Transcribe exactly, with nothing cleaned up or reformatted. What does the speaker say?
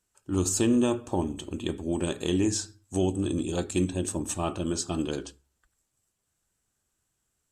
Lucinda Pond und ihr Bruder Ellis wurden in ihrer Kindheit vom Vater misshandelt.